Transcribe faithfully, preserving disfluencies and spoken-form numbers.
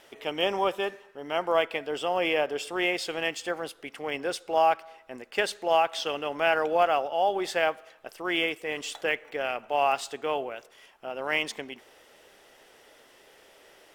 Come in with it. Remember, I can. There's only uh, there's three eighths of an inch difference between this block and the KISS block. So no matter what, I'll always have a three eighths inch thick uh, boss to go with. Uh, the reins can be